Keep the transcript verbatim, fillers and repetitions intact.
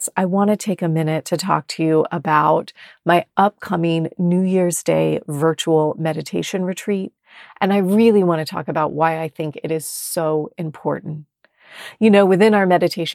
I want to take a minute to talk to you about my upcoming New Year's Day virtual meditation retreat. And I really want to talk about why I think it is so important. You know, within our meditation